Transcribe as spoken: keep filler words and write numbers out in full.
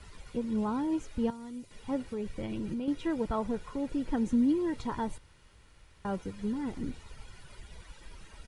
It lies beyond everything. Nature, with all her cruelty, comes nearer to us, crowds of men.